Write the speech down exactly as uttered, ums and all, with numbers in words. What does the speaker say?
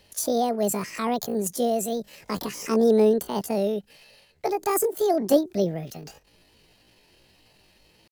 Chia wears a Hurricanes jersey like a honeymoon tattoo, but it doesn't feel deeply rooted.